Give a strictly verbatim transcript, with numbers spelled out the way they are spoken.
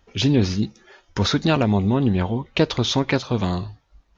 Ginesy, pour soutenir l'amendement numéro quatre cent quatre-vingt-un.